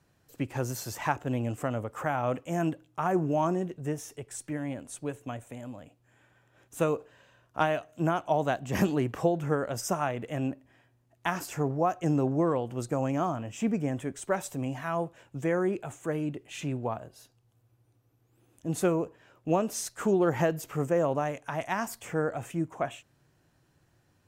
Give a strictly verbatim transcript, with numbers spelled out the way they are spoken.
because this is happening in front of a crowd, and I wanted this experience with my family. So I, not all that gently, pulled her aside and asked her what in the world was going on, and she began to express to me how very afraid she was. And so once cooler heads prevailed, I, I asked her a few questions.